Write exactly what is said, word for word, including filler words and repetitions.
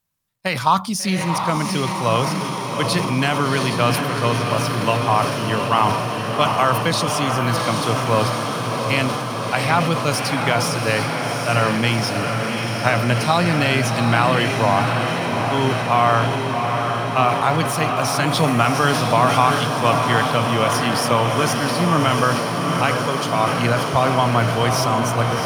Hey, hockey season's coming to a close, which it never really does for those of us who love hockey year round. But our official season has come to a close. And I have with us two guests today that are amazing. I have Natalia Nays and Mallory Brock, who are, uh, I would say, essential members of our hockey club here at W S U. So listeners, you remember, I coach hockey. That's probably why my voice sounds like a